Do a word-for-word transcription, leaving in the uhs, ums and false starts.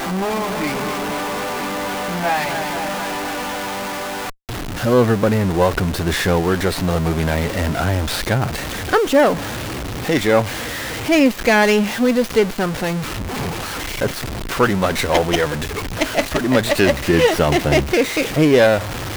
Movie night. Hello everybody and welcome to the show. We're just another movie night and I am Scott. I'm Joe. Hey Joe. Hey Scotty. We just did something. That's pretty much all we ever do. Pretty much just did something. Hey, uh,